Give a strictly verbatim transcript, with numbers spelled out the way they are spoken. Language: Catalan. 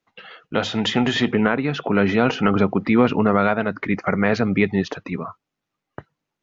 Les sancions disciplinàries col·legials són executives una vegada han adquirit fermesa en via administrativa.